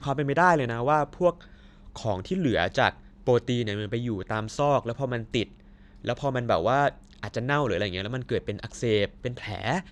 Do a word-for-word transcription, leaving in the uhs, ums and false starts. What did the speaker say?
ความเป็นไปได้เลยนะว่าพวกของที่เหลือจากโปรตีนเนี่ยมันไปอยู่ตามซอกแล้วพอมันติดแล้วพอมันแบบว่าอาจจะเน่าหรืออะไรเงี้ยแล้วมันเกิดเป็นอักเสบเป็นแผล